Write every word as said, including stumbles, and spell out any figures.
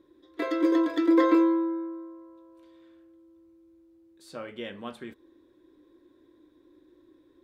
So again, once we